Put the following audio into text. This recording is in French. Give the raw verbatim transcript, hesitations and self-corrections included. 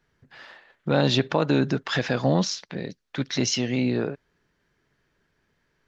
Ben, j'ai pas de, de préférence, mais toutes les séries, euh,